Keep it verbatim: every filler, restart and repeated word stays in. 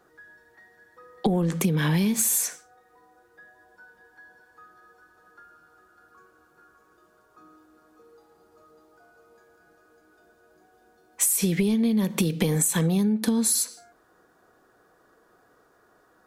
Última vez. Si vienen a ti pensamientos,